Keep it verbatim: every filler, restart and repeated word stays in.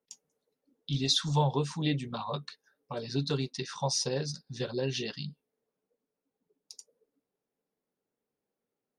Il est souvent refoulé du Maroc par les autorités françaises vers l'Algérie.